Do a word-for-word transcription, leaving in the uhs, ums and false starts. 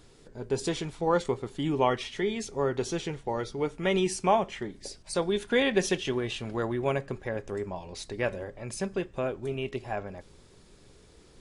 A decision forest with a few large trees, or a decision forest with many small trees. So we've created a situation where we want to compare three models together, and simply put, we need to have an